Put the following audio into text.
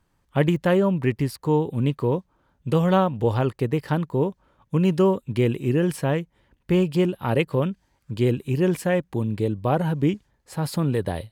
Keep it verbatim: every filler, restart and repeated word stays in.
ᱟᱹᱰᱤ ᱛᱟᱭᱚᱢ ᱵᱨᱤᱴᱤᱥ ᱠᱚ ᱩᱱᱤᱠᱚ ᱫᱚᱦᱲᱟ ᱵᱚᱦᱟᱞ ᱠᱮᱫᱮ ᱠᱷᱟᱱ ᱠᱚ ᱩᱱᱤᱫᱚ ᱜᱮᱞᱤᱨᱟᱹᱞ ᱥᱟᱭ ᱯᱮᱜᱮᱞ ᱟᱨᱮ ᱠᱷᱚᱱ ᱜᱮᱞ ᱤᱨᱟᱹᱞ ᱥᱟᱭ ᱯᱩᱱᱜᱮᱞ ᱵᱟᱨ ᱦᱟᱹᱵᱤᱡ ᱥᱟᱥᱚᱱ ᱞᱮᱫᱟᱭ ᱾